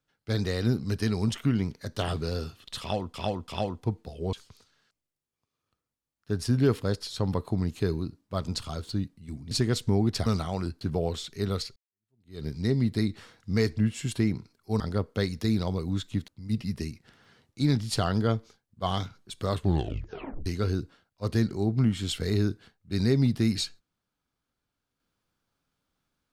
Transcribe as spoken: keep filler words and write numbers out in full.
Blandt andet med den undskyldning, at der har været travlt, travlt, travlt på borger. Den tidligere frist, som var kommunikeret ud, var den tredivte juni. Sikkert smukke tegner navnet til vores ellers fungerende NemID med et nyt system under tanker bag ideen om at udskifte MitID. En af de tanker var spørgsmålet om sikkerhed og den åbenlyse svaghed ved NemID's